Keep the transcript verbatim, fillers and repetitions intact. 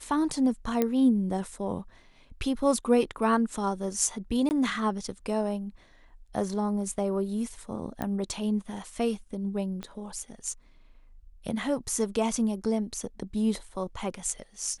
Fountain of Pirene, therefore, people's great-grandfathers had been in the habit of going, as long as they were youthful and retained their faith in winged horses, in hopes of getting a glimpse at the beautiful Pegasus.